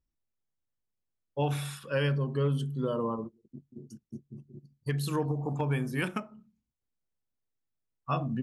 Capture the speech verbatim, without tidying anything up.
Of evet, o gözlüklüler vardı. Hepsi Robocop'a benziyor. Abi